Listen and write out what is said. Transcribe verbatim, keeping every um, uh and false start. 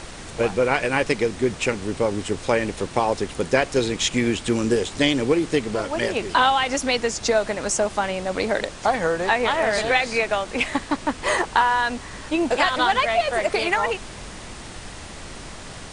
But but I, and I think a good chunk of Republicans are playing it for politics, but that doesn't excuse doing this. Dana, what do you think about what Matthew? You, oh, I just made this joke and it was so funny and nobody heard it. I heard it. I heard, I heard it. Greg giggled. um, you can count uh, on Greg I for a okay, you know what he,